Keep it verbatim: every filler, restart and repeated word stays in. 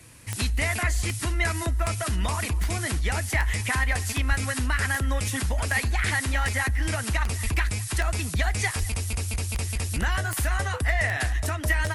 이때다 싶으면 묶었던 머리 푸는 여자 가렸지만 웬만한 노출보다 야한 여자 그런 감각적인 여자 나는 선어해 점잖아